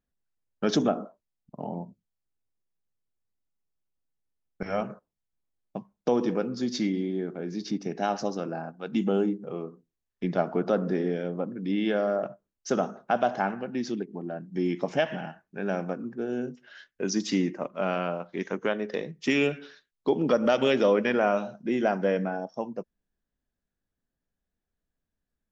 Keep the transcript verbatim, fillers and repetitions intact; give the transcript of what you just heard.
nói chung là ồ, thế á. Tôi thì vẫn duy trì phải duy trì thể thao sau giờ làm, vẫn đi bơi. Ừ. Thỉnh thoảng cuối tuần thì vẫn phải đi uh, sao nào hai ba tháng vẫn đi du lịch một lần vì có phép mà, nên là vẫn cứ duy trì thói, ờ, cái thói quen như thế chứ. Cũng gần ba mươi rồi nên là đi làm về mà không tập